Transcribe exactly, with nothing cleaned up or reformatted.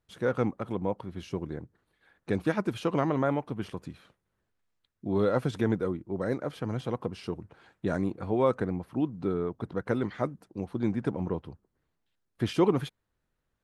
مش كده اغلب أغلب مواقفي في الشغل يعني. كان في حد في الشغل عمل معايا موقف مش لطيف، وقفش جامد قوي، وبعدين قفشه ملهاش علاقه بالشغل. يعني هو كان المفروض، آه، كنت بكلم حد ومفروض ان دي تبقى مراته. في الشغل مفيش